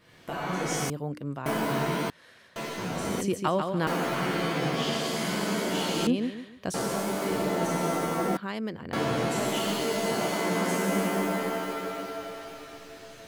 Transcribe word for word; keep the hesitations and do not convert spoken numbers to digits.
Basisernährung im Wagen. Sie, Sie auch nach das Heim in einer